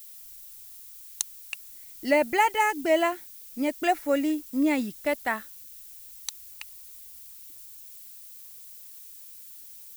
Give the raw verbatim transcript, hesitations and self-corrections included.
Le Bladagbe la, nye kple foli míayi keta.